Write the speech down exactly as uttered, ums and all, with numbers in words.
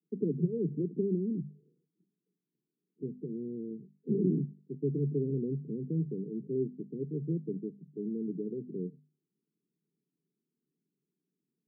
Okay, Paris, what's going on? Just, uh, just looking to put on a men's conference and encourage discipleship and just bring them together for